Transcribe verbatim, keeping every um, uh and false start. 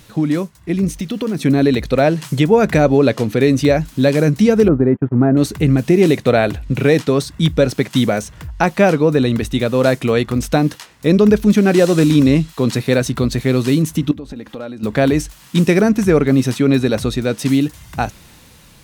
julio, el Instituto Nacional Electoral llevó a cabo la conferencia La garantía de los derechos humanos en materia electoral, retos y perspectivas, a cargo de la investigadora Chloe Constant, en donde funcionariado del I N E, consejeras y consejeros de institutos electorales locales, integrantes de organizaciones de la sociedad civil,